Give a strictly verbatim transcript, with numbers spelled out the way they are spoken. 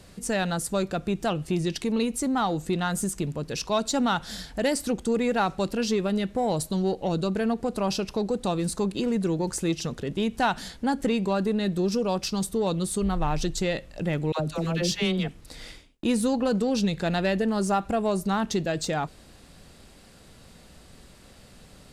na svoj kapital fizičkim licima u finansijskim poteškoćama restrukturira potraživanje po osnovu odobrenog potrošačkog gotovinskog ili drugog sličnog kredita na tri godine dužu ročnost u odnosu na važeće regulatorno rešenje. Iz ugla dužnika navedeno zapravo znači da će